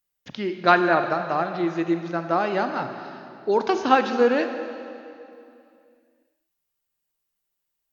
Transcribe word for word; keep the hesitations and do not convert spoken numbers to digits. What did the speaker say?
Ki Galler'den daha önce izlediğimizden daha iyi ama orta sahacıları